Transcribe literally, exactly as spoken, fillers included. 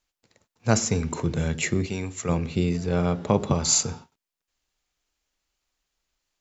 Nothing could deter him from his purpose.